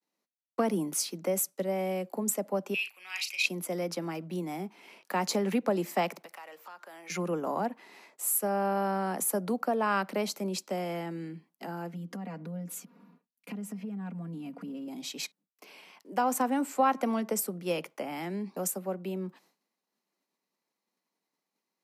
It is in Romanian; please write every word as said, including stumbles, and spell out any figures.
părinți și despre cum se pot ei cunoaște și înțelege mai bine ca acel ripple effect pe care îl fac în jurul lor să, să ducă la a crește niște uh, viitori adulți care să fie în armonie cu ei înșiși. Dar o să avem foarte multe subiecte, o să vorbim